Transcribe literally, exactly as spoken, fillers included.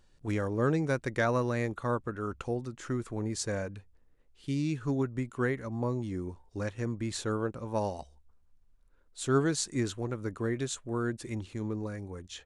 We are learning that the Galilean carpenter told the truth when he said, "He who would be great among you, let him be servant of all." Service is one of the greatest words in human language.